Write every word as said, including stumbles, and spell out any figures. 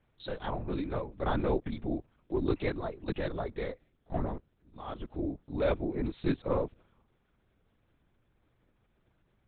So I don't really know, but I know people will look at like look at it like that on a logical level in the sense of